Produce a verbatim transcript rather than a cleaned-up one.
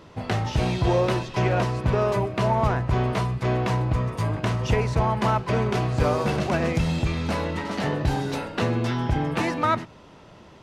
She was just the one. Chase all my blues away.